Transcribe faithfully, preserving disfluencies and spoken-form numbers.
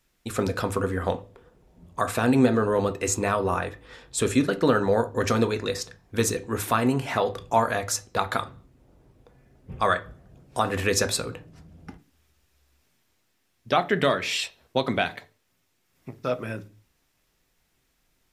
from the comfort of your home. Our founding member enrollment is now live, so if you'd like to learn more or join the waitlist, visit refining health r x dot com. All right, on to today's episode. Doctor Darsh, welcome back. What's up, man?